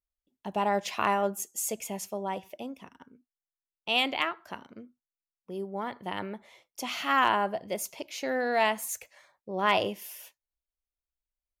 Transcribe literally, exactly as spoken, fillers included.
about our child's successful life income and outcome. We want them to have this picturesque life